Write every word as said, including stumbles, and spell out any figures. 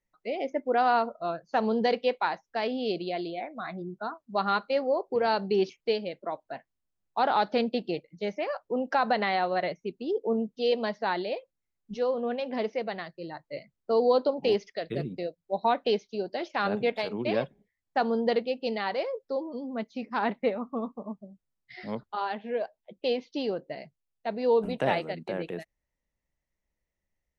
पे ऐसे पूरा अ, समुंदर के पास का ही एरिया लिया है माहिम का, वहां पे वो पूरा बेचते हैं प्रॉपर और ऑथेंटिकेट, जैसे उनका बनाया हुआ रेसिपी, उनके मसाले जो उन्होंने घर से बना के लाते हैं, तो वो तुम टेस्ट कर ओके सकते हो, बहुत टेस्टी होता है शाम यार, के टाइम जरूर पे। यार। समुंदर के किनारे तुम मच्छी खा रहे हो ओ, और टेस्टी होता है, कभी वो भी बनता है ट्राई बनता करके है देखना। टेस्ट।